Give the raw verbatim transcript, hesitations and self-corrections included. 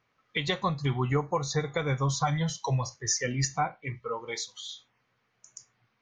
Ella contribuyó por cerca de dos años como especialista en progresos.